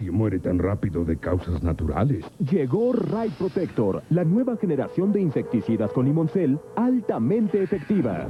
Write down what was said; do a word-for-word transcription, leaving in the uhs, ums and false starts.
y muere tan rápido de causas naturales. Llegó Raid Protector, la nueva generación de insecticidas con Limoncells altamente efectiva.